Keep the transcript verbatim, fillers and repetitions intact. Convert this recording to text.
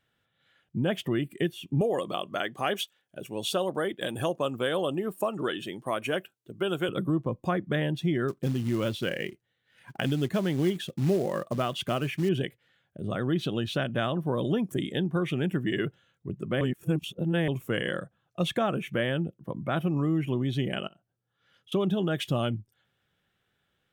Next week, it's more about bagpipes, as we'll celebrate and help unveil a new fundraising project to benefit a group of pipe bands here in the U S A. And in the coming weeks, more about Scottish music, as I recently sat down for a lengthy in-person interview with the band Nailed Fair, a Scottish band from Baton Rouge, Louisiana. So until next time,